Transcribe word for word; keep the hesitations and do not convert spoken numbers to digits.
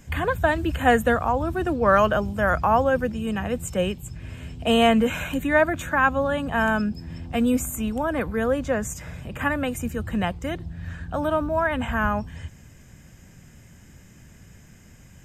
Kind of fun because they're all over the world. They're all over the United States. And if you're ever traveling um, and you see one, it really just, it kind of makes you feel connected a little more, and how